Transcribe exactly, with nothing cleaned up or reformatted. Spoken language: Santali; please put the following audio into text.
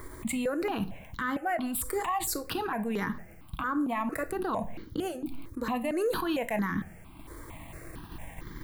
ᱡᱤᱭᱚᱱ ᱨᱮ ᱟᱭᱢᱟ ᱨᱟᱹᱥᱠᱟᱹ ᱟᱨ ᱥᱩᱠᱷᱮᱢ ᱟᱹᱜᱩᱭᱟ᱾ ᱟᱢ ᱧᱟᱢ ᱠᱟᱛᱮ ᱫᱚ ᱤᱧ ᱵᱷᱟᱜᱟᱱᱤᱧ ᱦᱩᱭ ᱟᱠᱟᱱᱟ᱾